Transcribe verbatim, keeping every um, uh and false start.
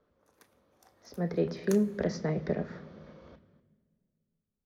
смотреть фильм про снайперов